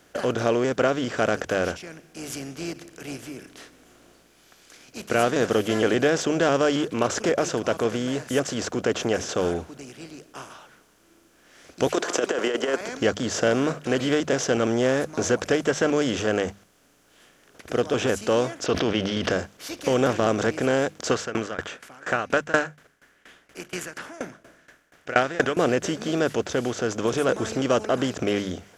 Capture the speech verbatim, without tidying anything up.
odhaluje pravý charakter. Právě v rodině lidé sundávají masky a jsou takoví, jací skutečně jsou. Pokud chcete vědět, jaký jsem, nedívejte se na mě, zeptejte se mojí ženy. Protože to, co tu vidíte, ona vám řekne, co jsem zač. Chápete? Právě doma necítíme potřebu se zdvořile usmívat a být milí.